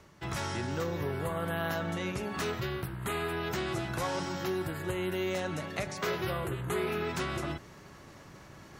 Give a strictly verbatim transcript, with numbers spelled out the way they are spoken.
You know the one I mean. According to this lady and the experts all agree.